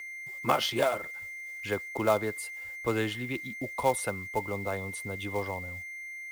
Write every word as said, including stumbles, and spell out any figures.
Masz jar, rzekł kulawiec, podejrzliwie i ukosem poglądając na dziwożonę.